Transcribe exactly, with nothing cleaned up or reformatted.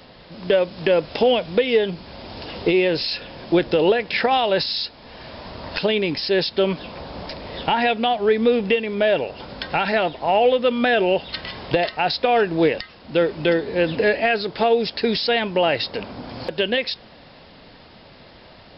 The, the point being is with the electrolysis cleaning system, I have not removed any metal. I have all of the metal that I started with, they're, they're, uh, as opposed to sandblasting. The next